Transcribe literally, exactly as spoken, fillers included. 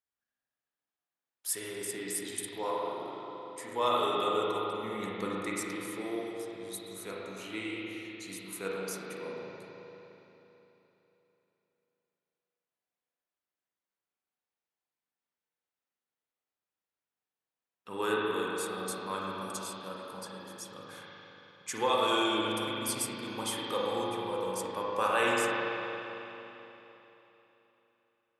C'est c'est c'est juste quoi? Tu vois, heu, dans le contenu, il y a pas le texte qu'il faut, c'est juste pour faire bouger, c'est juste pour faire danser, tu vois? Donc ouais, ouais, ça ça m'arrive de participer à des concerts, des festivals. Tu vois, heu, le truc aussi, c'est que moi, je suis au Cameroun, tu vois? Donc c'est pas pareil, c'est